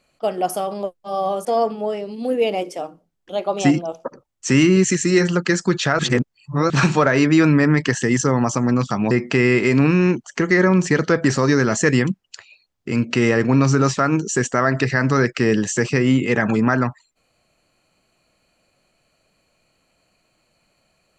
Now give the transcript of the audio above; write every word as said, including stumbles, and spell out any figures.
con los hongos, todo muy, muy bien hecho. Sí, Recomiendo. sí, sí, sí, es lo que he escuchado. Por ahí vi un meme que se hizo más o menos famoso, de que en un, creo que era un cierto episodio de la serie, en que algunos de los fans se estaban quejando de que el C G I era muy malo.